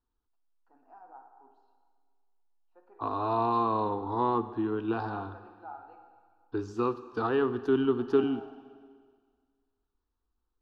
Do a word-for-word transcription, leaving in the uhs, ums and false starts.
كان قاعد على الكرسي. فاكر الجملة دي؟ اه وهو بيقول لها. حاطة رجل على رجل. بالظبط، ايوه بتقول له بتقول.